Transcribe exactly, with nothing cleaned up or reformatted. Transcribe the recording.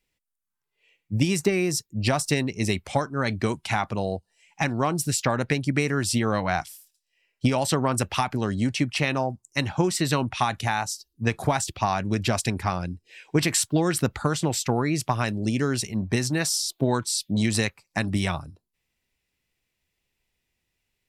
These days, Justin is a partner at Goat Capital and runs the startup incubator Zero F. He also runs a popular YouTube channel and hosts his own podcast, The Quest Pod with Justin Kan, which explores the personal stories behind leaders in business, sports, music, and beyond.